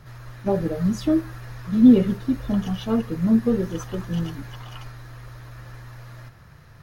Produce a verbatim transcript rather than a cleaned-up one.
Lors de leur mission, Billy et Ricky prennent en charge de nombreuses espèces d'animaux.